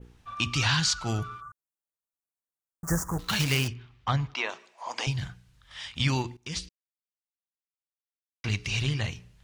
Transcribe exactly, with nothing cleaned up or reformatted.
इतिहासको जसको कहिल्यै अन्त्य हुँदैन। यो यसले धेरैलाई